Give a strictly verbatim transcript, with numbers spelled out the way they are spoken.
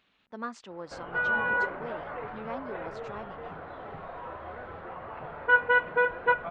The master was on a journey to Wei. Niranyu was driving him.